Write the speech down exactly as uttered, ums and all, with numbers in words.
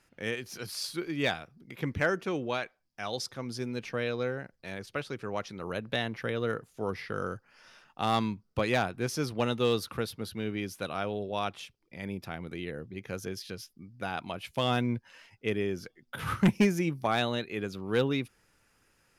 It's, it's yeah, compared to what else comes in the trailer, and especially if you're watching the Red Band trailer, for sure. Um, but yeah, this is one of those Christmas movies that I will watch any time of the year because it's just that much fun. It is crazy violent. It is really